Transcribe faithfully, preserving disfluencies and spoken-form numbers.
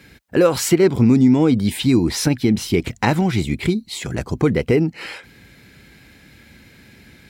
Alors, célèbre monument édifié au cinquième siècle avant Jésus-Christ, sur l'acropole d'Athènes,